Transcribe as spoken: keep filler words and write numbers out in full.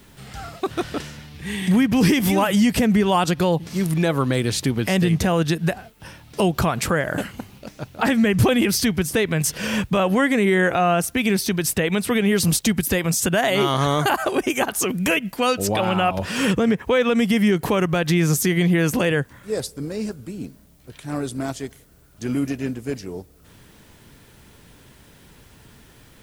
We believe lo- you can be logical. You've never made a stupid and statement. Intelligent. Th- au contraire. I've made plenty of stupid statements, but we're going to hear, uh, speaking of stupid statements, we're going to hear some stupid statements today. Uh-huh. We got some good quotes wow. coming up. Let me Wait, let me give you a quote about Jesus so you can hear this later. Yes, there may have been a charismatic, deluded individual